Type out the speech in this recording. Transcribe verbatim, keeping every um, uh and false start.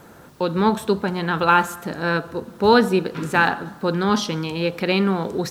Od mog stupanja na vlast poziv za podnošenje je krenuo u